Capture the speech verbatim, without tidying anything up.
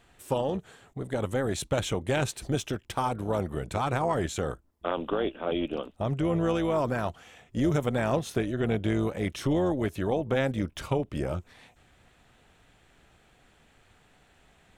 phone. We've got a very special guest, Mister Todd Rundgren. Todd, how are you, sir? I'm great. How are you doing? I'm doing really well. Now, you have announced that you're going to do a tour with your old band, Utopia.